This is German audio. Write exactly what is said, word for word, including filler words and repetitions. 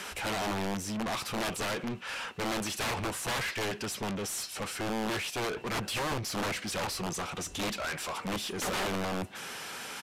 keine Ahnung, siebenhundert, achthundert Seiten. Wenn man sich da auch noch vorstellt, dass man das verfilmen möchte, oder Dune zum Beispiel ist ja auch so eine Sache, das geht einfach nicht, es sei denn, man